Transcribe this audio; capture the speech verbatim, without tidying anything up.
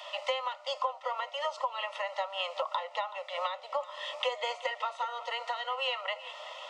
tema y comprometidos con el enfrentamiento al cambio climático, que desde el pasado treinta de noviembre